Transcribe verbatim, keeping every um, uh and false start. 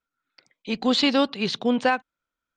Ikusi dut hizkuntzak